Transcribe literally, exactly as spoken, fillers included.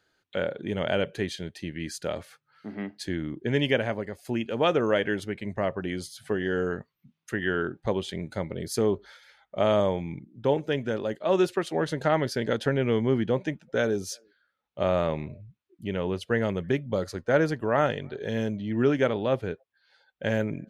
uh, you know, adaptation of T V stuff. Mm-hmm. To and then you got to have like a fleet of other writers making properties for your for your publishing company. So um, don't think that like, oh, this person works in comics and it got turned into a movie. Don't think that that is, um, you know, let's bring on the big bucks. Like that is a grind, and you really got to love it. And